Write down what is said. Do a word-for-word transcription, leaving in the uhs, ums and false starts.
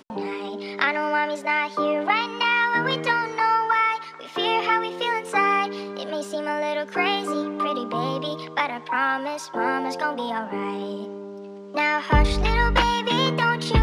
I know mommy's not here right now, and we don't know why. We fear how we feel inside. It may seem a little crazy, pretty baby, but I promise mama's gonna be alright. Now hush, little baby, don't you